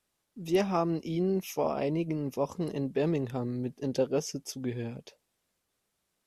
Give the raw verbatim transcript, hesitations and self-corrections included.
Wir haben Ihnen vor einigen Wochen in Birmingham mit Interesse zugehört.